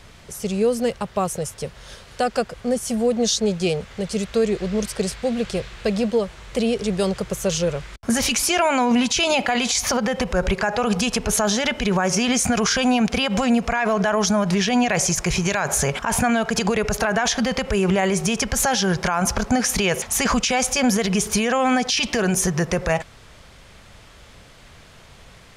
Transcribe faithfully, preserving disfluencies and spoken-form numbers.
серьезной опасности, так как на сегодняшний день на территории Удмуртской республики погибло три ребенка-пассажира. Зафиксировано увеличение количества ДТП, при которых дети-пассажиры перевозились с нарушением требований правил дорожного движения Российской Федерации. Основной категорией пострадавших ДТП являлись дети-пассажиры транспортных средств. С их участием зарегистрировано четырнадцать ДТП.